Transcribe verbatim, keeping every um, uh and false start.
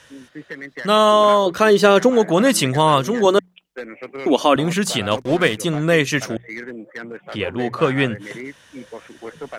那看一下中国国内情况啊，中国呢五号零时起呢，湖北境内是处铁路客运